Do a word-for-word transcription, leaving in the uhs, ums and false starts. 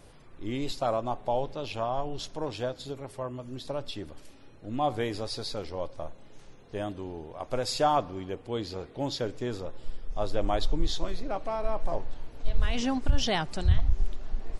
e estará na pauta já os projetos de reforma administrativa. Uma vez a C C J tendo apreciado e depois, com certeza, as demais comissões, irá para a pauta. É mais de um projeto, né?